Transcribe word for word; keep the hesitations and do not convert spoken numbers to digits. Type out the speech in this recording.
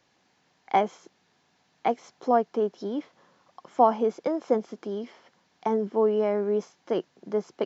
as exploitative for his insensitive and voyeuristic